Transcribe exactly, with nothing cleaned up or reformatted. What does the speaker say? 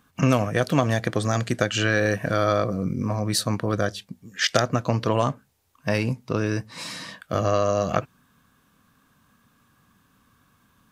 No, ja tu mám nejaké poznámky, takže uh, mohol by som povedať štátna kontrola. Hej, to je... Uh,